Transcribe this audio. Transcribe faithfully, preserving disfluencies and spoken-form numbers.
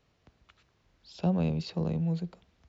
самая веселая музыка